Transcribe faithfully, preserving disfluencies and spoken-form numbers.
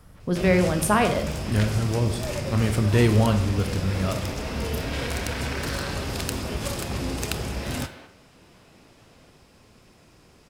was very one-sided. Yeah, it was. I mean, from day one, you lifted me up.